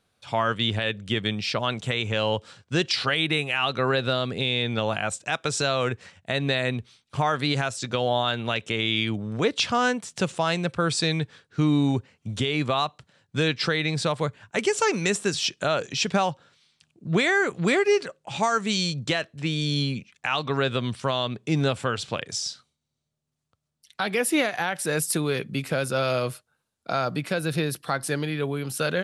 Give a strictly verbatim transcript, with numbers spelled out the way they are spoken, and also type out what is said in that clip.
Harvey had given Sean Cahill the trading algorithm in the last episode, and then Harvey has to go on like a witch hunt to find the person who gave up the trading software. I guess I missed this, uh, Chappelle. Where where did Harvey get the algorithm from in the first place? I guess he had access to it because of uh, because of his proximity to William Sutter.